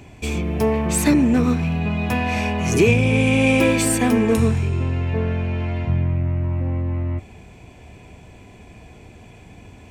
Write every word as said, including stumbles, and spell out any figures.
Со мной, здесь со мной.